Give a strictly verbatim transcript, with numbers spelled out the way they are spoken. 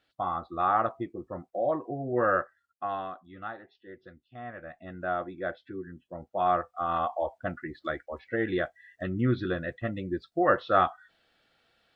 fans, a lot of people from all over uh, United States and Canada, and uh, we got students from far uh, off countries like Australia and New Zealand attending this course. Uh,